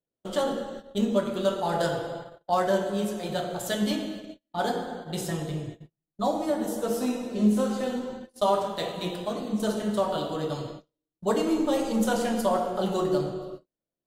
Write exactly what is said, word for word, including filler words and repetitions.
structure in particular order. Order is either ascending or descending. Now we are discussing insertion sort technique or insertion sort algorithm. What do you mean by insertion sort algorithm?